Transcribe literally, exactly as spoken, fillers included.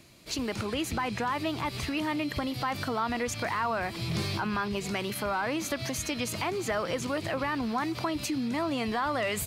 the police by driving at three hundred twenty-five kilometers per hour. Among his many Ferraris, the prestigious Enzo is worth around one point two million dollars.